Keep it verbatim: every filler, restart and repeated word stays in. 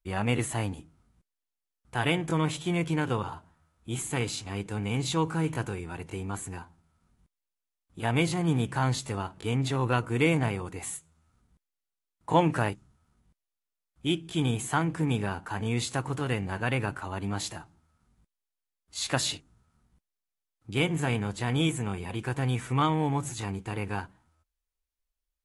辞める際に。タレントの引き抜きなどは一切しないと年少開花と言われていますが、辞めジャニに関しては現状がグレーなようです。今回、一気にさん組が加入したことで流れが変わりました。しかし、現在のジャニーズのやり方に不満を持つジャニタレが、